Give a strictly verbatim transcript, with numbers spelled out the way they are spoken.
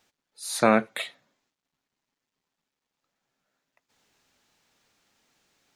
cinq